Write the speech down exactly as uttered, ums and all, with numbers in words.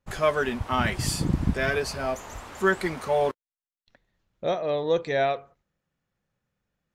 covered in ice. That is how freaking cold. Uh-oh, look out.